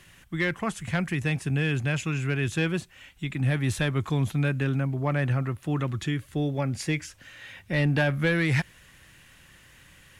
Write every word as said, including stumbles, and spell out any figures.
We go across the country thanks to N I R S, National News Radio Service. You can have your Sabre calls on that daily number one eight hundred four two two four one six. And uh, very happy